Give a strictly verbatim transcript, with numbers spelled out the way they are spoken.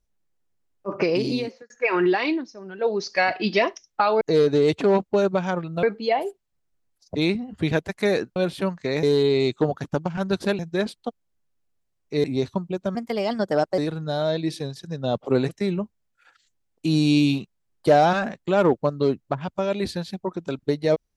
Ok, ¿y Y eso es que online? O sea, uno lo busca y ya. Power, eh, de hecho vos puedes bajar una, Power B I. sí, fíjate que una versión que es eh, como que estás bajando Excel en desktop eh, y es completamente legal, no te va a pedir nada de licencia ni nada por el estilo. Y ya, claro, cuando vas a pagar licencias porque tal vez ya